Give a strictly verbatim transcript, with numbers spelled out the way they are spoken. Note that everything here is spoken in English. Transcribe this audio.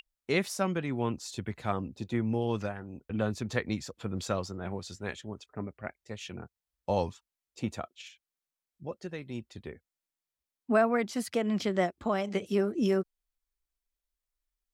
if somebody wants to become, to do more than learn some techniques for themselves and their horses, and they actually want to become a practitioner of T-Touch, what do they need to do? Well, we're just getting to that point that you, you